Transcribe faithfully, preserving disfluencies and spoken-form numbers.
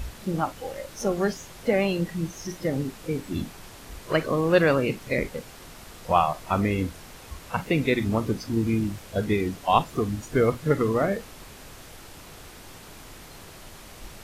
enough for it. So we're staying consistently busy. Like, literally, it's very busy. Wow. I mean, I think getting one to two leads a day is awesome still, right?